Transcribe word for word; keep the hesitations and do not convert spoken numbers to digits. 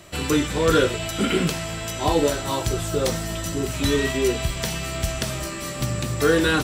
complete part of it. All that awesome stuff looks really good. Very nice